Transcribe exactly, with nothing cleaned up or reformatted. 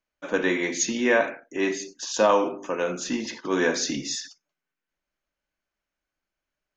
La freguesía es São Francisco de Assis.